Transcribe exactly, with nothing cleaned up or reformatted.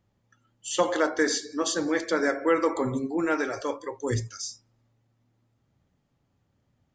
Sócrates no se muestra de acuerdo con ninguna de las dos propuestas.